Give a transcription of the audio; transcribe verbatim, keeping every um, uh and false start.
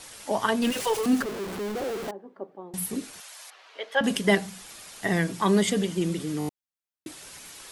O annemin babamın kafasında o sayfa kapansın. E tabii ki de e, anlaşabildiğim birinin olsun.